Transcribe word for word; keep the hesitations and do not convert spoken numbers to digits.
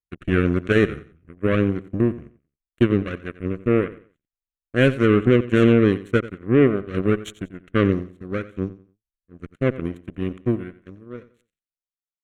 appear in the data regarding this movement given by different authorities. As there is no generally accepted rule by which to determine the selection of the companies to be included in the list.